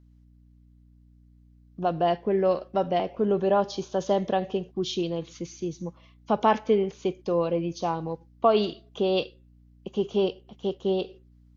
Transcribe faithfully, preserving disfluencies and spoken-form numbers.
Vabbè, quello, vabbè, quello però ci sta sempre anche in cucina il sessismo, fa parte del settore, diciamo. Poi che, che, che, che, che